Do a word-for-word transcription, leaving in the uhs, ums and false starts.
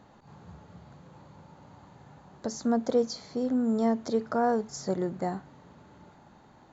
посмотреть фильм не отрекаются любя